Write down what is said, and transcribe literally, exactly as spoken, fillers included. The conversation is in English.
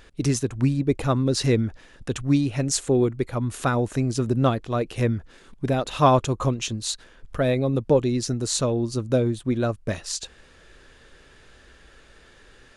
It is that we become as him, that we henceforward become foul things of the night like him, without heart or conscience, preying on the bodies and the souls of those we love best.